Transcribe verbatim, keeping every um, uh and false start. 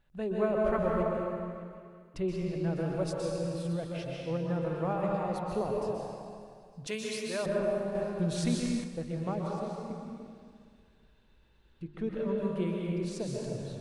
They were probably meditating another Western insurrection or another Rye House plot. James Delph conceived that he might. He could only gain senators.